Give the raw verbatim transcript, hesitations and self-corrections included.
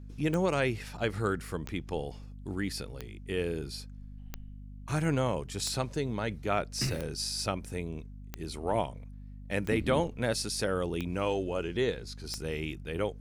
You know what I, I've heard from people recently is, I don't know, just something my gut says something is wrong. And they mm-hmm. don't necessarily know what it is because they, they don't